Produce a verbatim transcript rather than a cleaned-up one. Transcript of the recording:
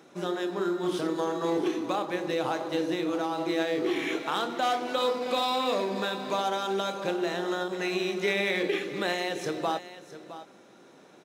मुसलमानों बाबे दे हज जेवर आ गया है आंदा लोको मैं बारह लाख लेना नहीं जे मैं इस बात